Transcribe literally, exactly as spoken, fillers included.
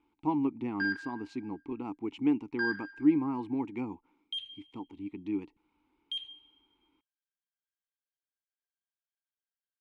Tom looked down and saw the signal put up, which meant that there were but three miles more to go. He felt that he could do it.